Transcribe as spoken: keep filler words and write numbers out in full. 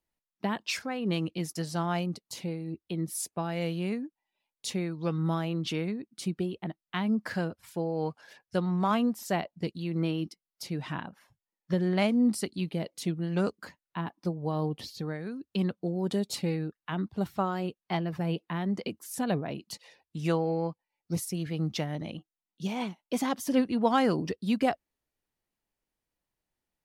that training is designed to inspire you, to remind you, to be an anchor for the mindset that you need to have, the lens that you get to look at the world through in order to amplify, elevate, and accelerate your receiving journey. Yeah, it's absolutely wild. You get